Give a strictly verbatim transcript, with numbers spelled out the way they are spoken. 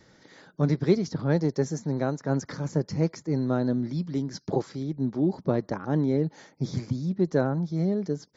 Und die Predigt heute, das ist ein ganz, ganz krasser Text in meinem Lieblingsprophetenbuch bei Daniel. Ich liebe Daniel, das